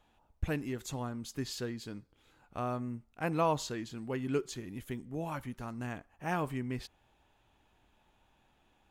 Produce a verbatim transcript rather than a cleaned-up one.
plenty of times this season um, and last season where you looked at it and you think, why have you done that? How have you missed?